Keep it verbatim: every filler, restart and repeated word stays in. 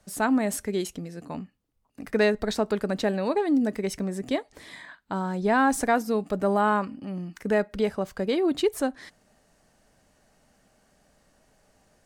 самое с корейским языком. Когда я прошла только начальный уровень на корейском языке, я сразу подала, когда я приехала в Корею учиться,